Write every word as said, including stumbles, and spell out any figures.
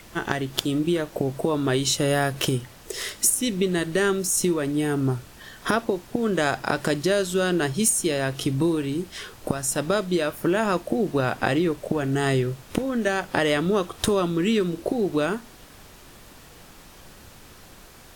alikimbia kuokoa maisha yake. Si binadamu, si wanyama. Hapo punda akajazwa na hisia ya kiburi kwa sababu ya furaha kubwa aliyokuwa nayo. Punda aliamua kutoa mlio mkubwa